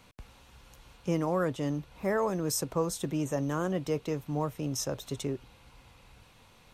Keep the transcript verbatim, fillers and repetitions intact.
In origin, heroin was supposed to be the non-addictive morphine substitute.